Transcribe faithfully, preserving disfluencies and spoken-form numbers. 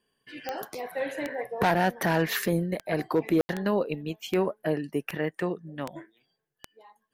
Para tal fin el gobierno emitió el Decreto No.